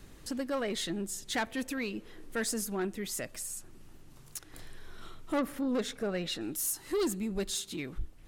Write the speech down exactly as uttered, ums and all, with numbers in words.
to the Galatians, chapter three, verses one through six. O foolish Galatians, who has bewitched you?